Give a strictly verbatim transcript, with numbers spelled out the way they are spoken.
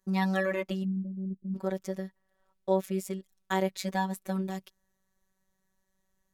ഞങ്ങളുടെ ടീം കുറച്ചത് ഓഫീസിൽ അരക്ഷിതാവസ്ഥ ഉണ്ടാക്കി.